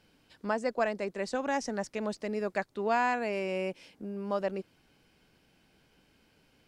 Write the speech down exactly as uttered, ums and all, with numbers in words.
Más de cuarenta y tres obras en las que hemos tenido que actuar, eh, modernizar.